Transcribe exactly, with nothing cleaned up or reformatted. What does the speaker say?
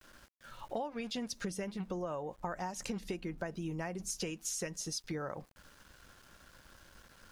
All regions presented below are as configured by the United States Census Bureau.